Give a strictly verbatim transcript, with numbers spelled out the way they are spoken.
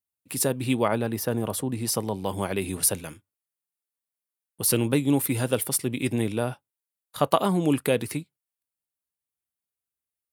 كتابه وعلى لسان رسوله صلى الله عليه وسلم. وسنبين في هذا الفصل بإذن الله خطأهم الكارثي